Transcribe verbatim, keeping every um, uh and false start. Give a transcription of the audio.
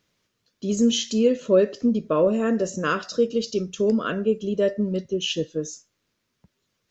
Diesem Stil folgten die Bauherren des nachträglich dem Turm angegliederten Mittelschiffes.